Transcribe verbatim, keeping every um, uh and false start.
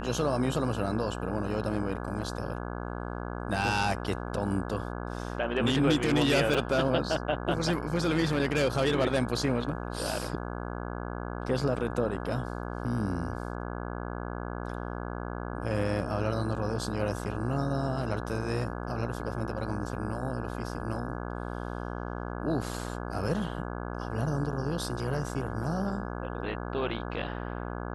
Yo solo, a mí solo me suenan dos, pero bueno, yo también voy a ir con este, a ver. Nah, qué tonto. También te ni ni tú ni yo acertamos. Fue, fue lo mismo, yo creo. Javier Bardem pusimos, ¿no? Claro. ¿Qué es la retórica? Hmm. Eh, hablar dando rodeos sin llegar a decir nada. El arte de hablar eficazmente para convencer, no. El oficio, no. Uf, a ver. Hablar dando rodeos sin llegar a decir nada. Retórica.